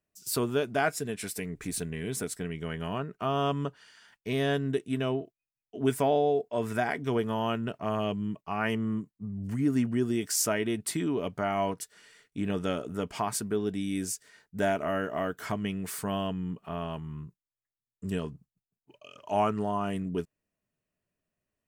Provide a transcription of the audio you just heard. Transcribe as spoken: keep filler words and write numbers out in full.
so that that's an interesting piece of news that's going to be going on. Um, and, you know, with all of that going on, um, I'm really, really excited too about, you know, the, the possibilities that are, are coming from, um, you know, online with